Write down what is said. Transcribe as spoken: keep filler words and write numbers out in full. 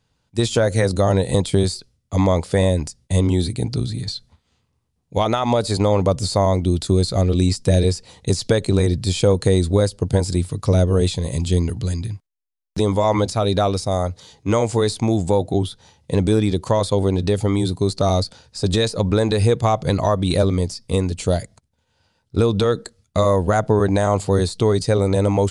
This track has garnered interest among fans and music enthusiasts. While not much is known about the song due to its unreleased status, it's speculated to showcase West's propensity for collaboration and gender blending. The involvement of Ty Dolla $ign, known for his smooth vocals and ability to cross over into different musical styles, suggests a blend of hip-hop and R and B elements in the track. Lil Durk, a rapper renowned for his storytelling and emotional